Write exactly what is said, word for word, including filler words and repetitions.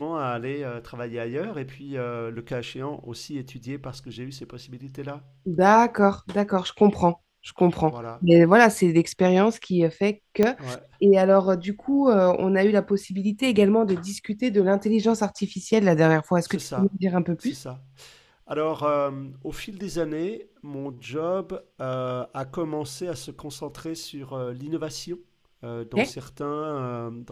à aller euh, travailler ailleurs et puis euh, le cas échéant aussi étudier parce que j'ai eu ces possibilités-là. D'accord, d'accord, je comprends, je comprends. Voilà. Mais voilà, c'est l'expérience qui euh, fait que. Ouais. Et alors, euh, du coup, euh, on a eu la possibilité également de discuter de l'intelligence artificielle la dernière fois. Est-ce que C'est tu peux nous ça. dire un peu C'est plus? ça. Alors, euh, au fil des années, mon job euh, a commencé à se concentrer sur euh, l'innovation euh, dans Ok. certains, euh,